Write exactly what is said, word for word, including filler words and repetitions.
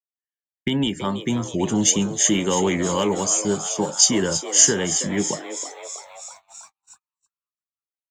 宾利坊滨湖中心是一个位于俄罗斯索契的室内体育馆。